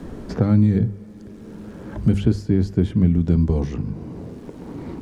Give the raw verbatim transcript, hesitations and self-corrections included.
stanie. My wszyscy jesteśmy ludem Bożym.